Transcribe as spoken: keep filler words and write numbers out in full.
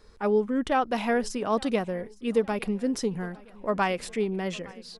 I will root out the heresy altogether, either by convincing her or by extreme measures.